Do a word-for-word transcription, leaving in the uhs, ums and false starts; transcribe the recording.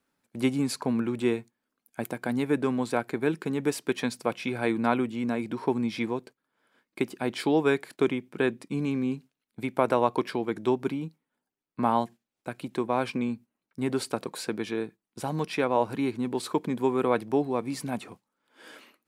v dedinskom ľude aj taká nevedomosť, aké veľké nebezpečenstva číhajú na ľudí, na ich duchovný život, keď aj človek, ktorý pred inými vypadal ako človek dobrý, mal takýto vážny nedostatok v sebe, že zamlčiaval hriech, nebol schopný dôverovať Bohu a vyznať ho.